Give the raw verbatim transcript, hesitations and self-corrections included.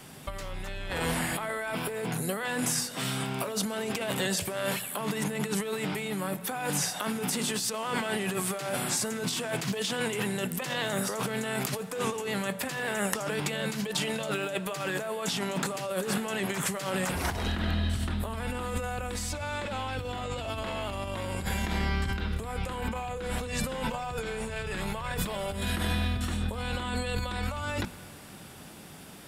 I rap ignorance, all this money getting spent. All these niggas really be my pets. I'm the teacher, so I'm on you to vet. Send the check, bitch, I need an advance. Broke her neck with the Louis in my pants. Got again, bitch, you know that I bought it. That what you call it, this money be crowded. I know that I said I belong, but don't bother, please don't bother hitting my phone when I'm in my mind.